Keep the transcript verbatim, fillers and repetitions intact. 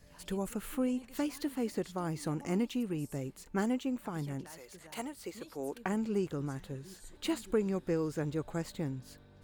to offer free face-to-face advice on energy rebates, managing finances, tenancy support and legal matters. Just bring your bills and your questions.